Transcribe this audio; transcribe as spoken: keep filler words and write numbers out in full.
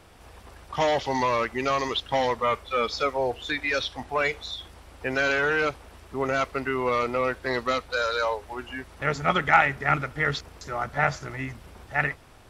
call from a unanimous call about uh, several C D S complaints in that area. You wouldn't happen to uh, know anything about that, Al, would you? There's another guy down at the pier still. I passed him. He had it